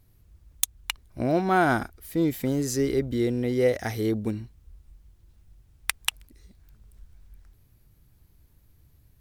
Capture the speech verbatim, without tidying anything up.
Nwoma a mfimfini dze ebien no yɛ ahabun.